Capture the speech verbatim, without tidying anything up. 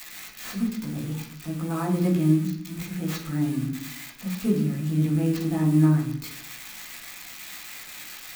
Swiftly they glided again into his brain, the figure he had erased that night.